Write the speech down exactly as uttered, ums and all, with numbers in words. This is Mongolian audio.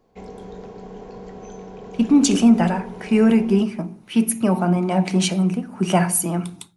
Хэдэн жилийн дараа Кюри гэрийнхэн физикийн ухааны Нобелийн шагналыг хүлээн авсан юм.